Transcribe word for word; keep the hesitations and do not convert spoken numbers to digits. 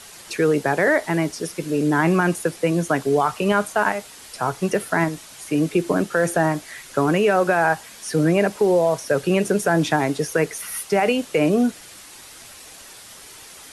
truly better. And it's just going to be nine months of things like walking outside, talking to friends, seeing people in person, going to yoga, swimming in a pool, soaking in some sunshine, just like steady things